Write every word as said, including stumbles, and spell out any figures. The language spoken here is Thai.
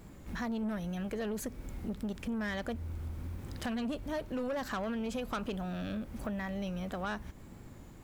พลาดนิดหน่อยอย่างเงี้ยมันก็จะรู้สึกหงุดหงิดขึ้นมาแล้วก็ทั้งทั้งที่ถ้ารู้แหละค่ะว่ามันไม่ใช่ความผิดของคนนั้นอะไรเงี้ยแต่ว่า